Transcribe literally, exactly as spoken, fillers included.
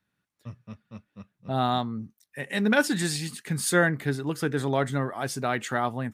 um, and the message is he's concerned because it looks like there's a large number of Aes Sedai traveling